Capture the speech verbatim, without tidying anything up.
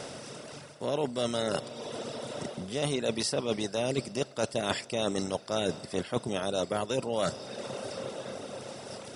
وربما جهل بسبب ذلك دقة أحكام النقاد في الحكم على بعض الرواة.